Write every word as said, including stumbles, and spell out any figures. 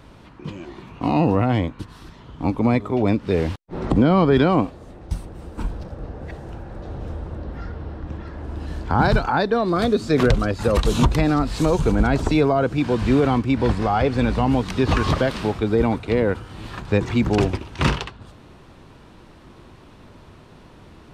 All right. Uncle Michael went there. No, they don't. I don't, I don't mind a cigarette myself, but you cannot smoke them. And I see a lot of people do it on people's lives, and it's almost disrespectful because they don't care that people